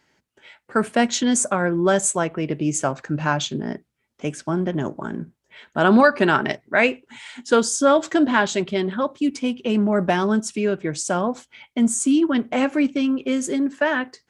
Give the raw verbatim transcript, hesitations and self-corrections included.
Perfectionists are less likely to be self-compassionate. Takes one to know one. But I'm working on it, right? So self-compassion can help you take a more balanced view of yourself and see when everything is in fact